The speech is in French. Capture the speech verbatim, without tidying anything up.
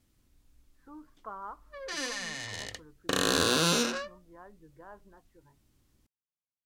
SoSpa est le plus grand mondial de gaz naturel.